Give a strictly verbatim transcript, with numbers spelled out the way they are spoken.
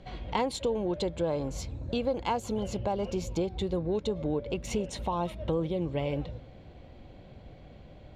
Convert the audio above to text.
and stormwater drains, even as the municipality's debt to the Water Board exceeds five billion rand.